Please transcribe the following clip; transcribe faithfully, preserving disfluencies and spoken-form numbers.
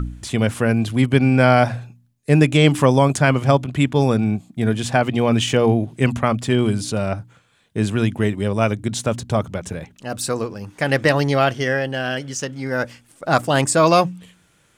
to you, my friend. We've been uh, in the game for a long time of helping people, and you know, just having you on the show impromptu is uh, is really great. We have a lot of good stuff to talk about today. Absolutely. Kind of bailing you out here, and uh, you said you were uh, flying solo?